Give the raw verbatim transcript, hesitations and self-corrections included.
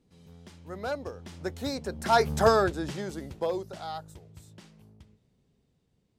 Remember, the key to tight turns is using both axles.